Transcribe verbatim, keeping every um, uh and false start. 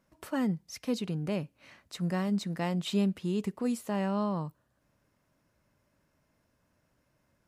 터프한 스케줄인데 중간중간 지엠피 듣고 있어요.